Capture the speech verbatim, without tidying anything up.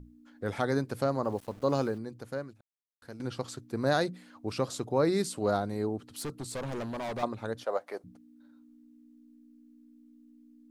الحاجة دي انت فاهم انا بفضلها لان انت فاهم تخليني شخص اجتماعي وشخص كويس، ويعني وبتبسطني الصراحة لما انا اقعد اعمل حاجات شبه كده.